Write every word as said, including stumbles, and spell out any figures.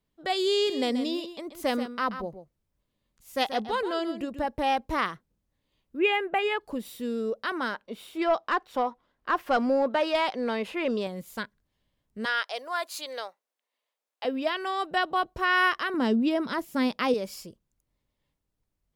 bɛyi n'ani ntɛm abɔ. Sɛ ɛbɔ nondu pɛpɛɛpɛ a, wiem bɛyɛ kusuu ama nsuo atɔ afa mu bɛyɛ nnɔnhwere mmiɛnsa. Na ɛno akyi no, awia no bɛbɔ paa ama wiem asan ayɛ hye.